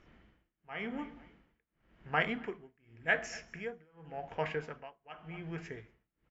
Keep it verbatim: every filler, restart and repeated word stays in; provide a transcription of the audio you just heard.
My, would, my input would be let's be a little more cautious about what we will say.